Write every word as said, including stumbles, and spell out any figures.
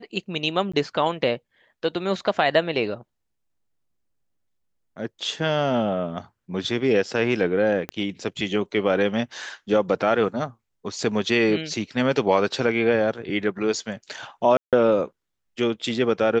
एक minimum discount है तो तुम्हें उसका फायदा मिलेगा। अच्छा, मुझे भी ऐसा ही लग रहा है कि इन सब चीजों के बारे में जो आप बता रहे हो ना, उससे मुझे हम्म। सीखने में तो बहुत अच्छा लगेगा यार, ए डब्ल्यू एस में। और अ, जो चीजें बता रहे